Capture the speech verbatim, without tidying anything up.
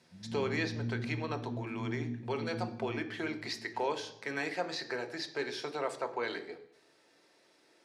ιστορίες με το Κίμωνα τον Κουλούρη μπορεί να ήταν πολύ πιο ελκυστικός και να είχαμε συγκρατήσει περισσότερο αυτά που έλεγε.